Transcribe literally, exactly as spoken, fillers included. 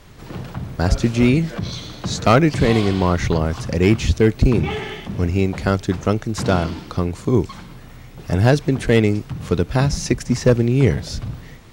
Master G started training in martial arts at age thirteen when he encountered drunken style Kung Fu, and has been training for the past sixty-seven years.